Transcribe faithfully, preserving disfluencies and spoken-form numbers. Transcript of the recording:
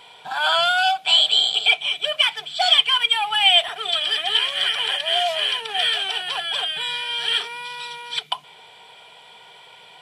Oh, baby, you've got some sugar coming your way.